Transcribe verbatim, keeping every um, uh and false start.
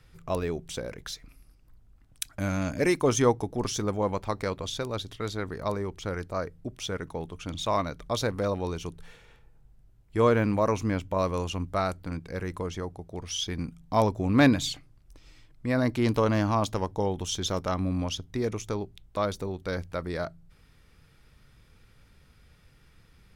aliupseeriksi. Erikoisjoukkokurssille voivat hakeutua sellaiset reservi-aliupseeri- tai upseerikoulutuksen saaneet asevelvollisut, joiden varusmiespalvelus on päättynyt erikoisjoukkokurssin alkuun mennessä. Mielenkiintoinen ja haastava koulutus sisältää muun muassa tiedustelu- taistelutehtäviä,